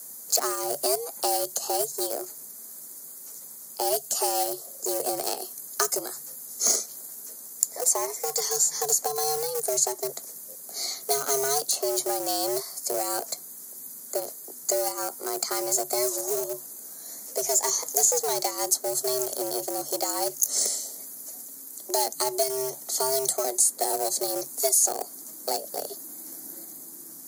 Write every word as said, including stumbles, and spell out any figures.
H I N A K U A K U M A. Akuma. I'm sorry, I forgot to how to spell my own name for a second. Now, I might change my name throughout the throughout my time as a therapist, because I, this is my dad's wolf name, and even though he died. But I've been falling towards the wolf name Thistle lately.